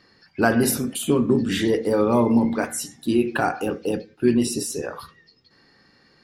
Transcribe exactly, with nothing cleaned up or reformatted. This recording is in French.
La destruction d'objets est rarement pratiquée car elle est peu nécessaire.